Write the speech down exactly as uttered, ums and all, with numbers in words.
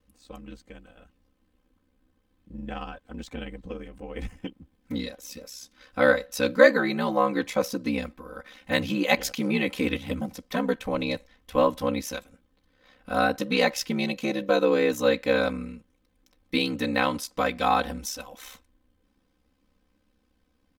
So I'm just going to not, I'm just going to completely avoid it. Yes, yes. All right, so Gregory no longer trusted the emperor, and he excommunicated him on September twentieth, twelve twenty-seven. Uh, to be excommunicated, by the way, is like um, being denounced by God himself.